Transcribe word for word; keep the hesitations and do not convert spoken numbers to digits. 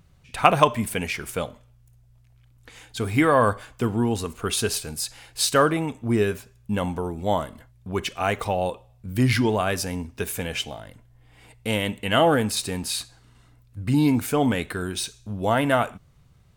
how to help you finish your film. So here are the rules of persistence, starting with number one, which I call visualizing the finish line. And in our instance, being filmmakers, why not